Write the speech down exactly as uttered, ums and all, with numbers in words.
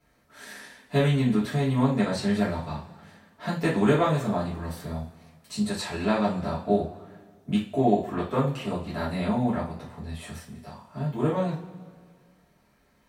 혜미님도 이십일 내가 제일 잘 나가. 한때 노래방에서 많이 불렀어요. 진짜 잘 나간다고 믿고 불렀던 기억이 나네요 라고 또 보내주셨습니다. 아, 노래방에